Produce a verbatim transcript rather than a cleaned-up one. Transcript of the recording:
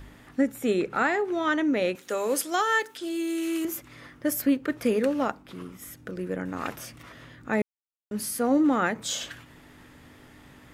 Let's see, I want to make those latkes, the sweet potato latkes, believe it or not. I love them so much.